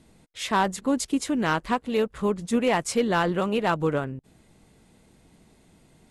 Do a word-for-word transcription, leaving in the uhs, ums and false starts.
সাজগোজ কিছু না থাকলেও ঠোঁট জুড়ে আছে লাল রঙের আবরণ।